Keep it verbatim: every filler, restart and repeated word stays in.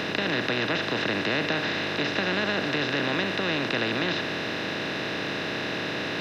En el País Vasco frente a ETA está ganada desde el momento en que la inmensa